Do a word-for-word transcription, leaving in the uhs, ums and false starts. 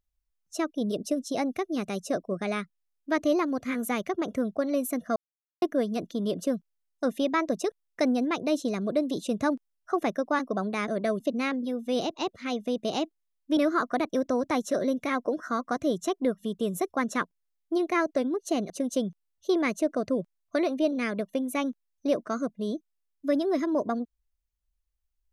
trao kỷ niệm chương tri ân các nhà tài trợ của gala. Và thế là một hàng dài các mạnh thường quân lên sân khấu, tươi cười nhận kỷ niệm chương. Ở phía ban tổ chức, cần nhấn mạnh đây chỉ là một đơn vị truyền thông, không phải cơ quan của bóng đá ở đầu Việt Nam như vê ép ép hay vê pê ép. Vì nếu họ có đặt yếu tố tài trợ lên cao cũng khó có thể trách được vì tiền rất quan trọng. Nhưng cao tới mức chèn ở chương trình, khi mà chưa cầu thủ, huấn luyện viên nào được vinh danh, liệu có hợp lý? Với những người hâm mộ bóng